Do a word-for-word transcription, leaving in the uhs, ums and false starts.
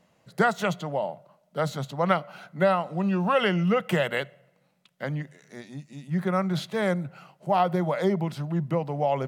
That's just a wall. That's just a wall. Now, now, when you really look at it, and you, you can understand why they were able to rebuild the wall